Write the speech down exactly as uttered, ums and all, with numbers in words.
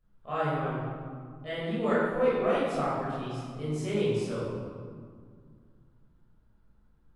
Aye, aye. And you are quite right, Socrates, in saying so.